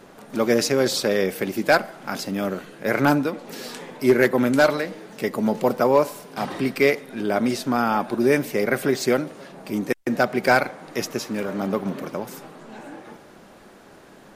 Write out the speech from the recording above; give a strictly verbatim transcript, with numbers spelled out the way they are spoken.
Lo que deseo es eh, felicitar al señor Hernando y recomendarle que como portavoz aplique la misma prudencia y reflexión que intenta aplicar este señor Hernando como portavoz.